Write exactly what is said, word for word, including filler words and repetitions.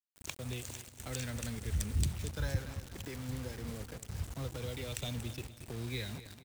അപ്പം അവിടെ നിന്ന് രണ്ടെണ്ണം കിട്ടിയിട്ടുണ്ട്. ഇത്രയായിരുന്നു ടീമിങ്ങും കാര്യങ്ങളൊക്കെ. നമ്മൾ പരിപാടി അവസാനിപ്പിച്ച് പോവുകയാണ്.